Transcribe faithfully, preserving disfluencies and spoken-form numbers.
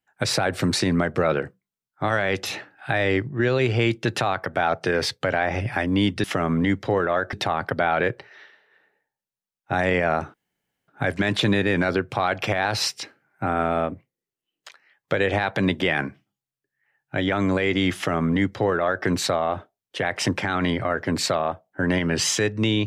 aside from seeing my brother. All right. I really hate to talk about this, but I, I need to, from Newport, Arkansas, talk about it. I, uh, I've mentioned it in other podcasts, uh, but it happened again. A young lady from Newport, Arkansas, Jackson County, Arkansas. Her name is Sydney